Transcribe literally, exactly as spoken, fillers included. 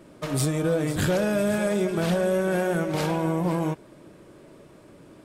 زیر این خیمه